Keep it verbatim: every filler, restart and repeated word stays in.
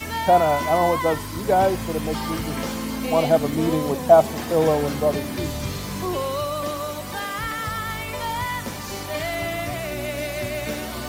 kind of, I don't know what it does to you guys, but it makes me just want to have a meeting with Pastor Pillow and Brother Steve.